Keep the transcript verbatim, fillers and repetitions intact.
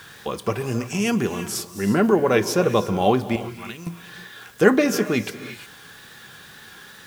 was. But in an ambulance, remember what I said about them always being running? They're basically